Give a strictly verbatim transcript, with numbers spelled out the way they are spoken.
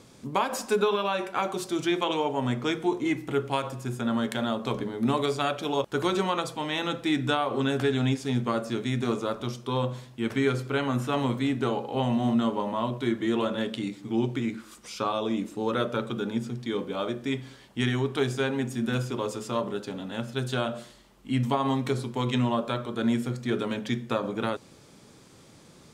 Bacite dole like ako ste uživali u ovome klipu i pretplatite se na moj kanal, to bi mi mnogo značilo. Također moram spomenuti da u nedjelju nisam izbacio video zato što je bio spreman samo video o mom novom autu i bilo je nekih glupih šali i fora, tako da nisam htio objaviti jer je u toj sedmici desila se saobraćajna nesreća i dva momka su poginula, tako da nisam htio da me čitav grad